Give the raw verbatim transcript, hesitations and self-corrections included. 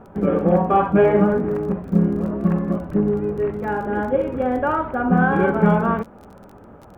Je vois ta terre. Le canari vient dans sa main. Le canari